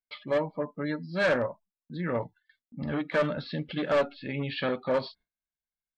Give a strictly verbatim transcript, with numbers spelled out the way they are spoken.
flow for period zero. zero. We can simply add initial cost